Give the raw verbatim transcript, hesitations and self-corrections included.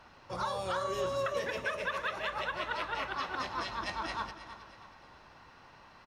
Oh, oh, oh.